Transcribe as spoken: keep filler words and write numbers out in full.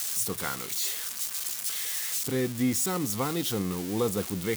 Stokanović. Pred i sam zvaničan ulazak u dve